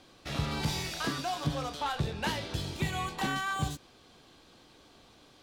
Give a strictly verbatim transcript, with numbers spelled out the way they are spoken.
I know I'm gonna party tonight.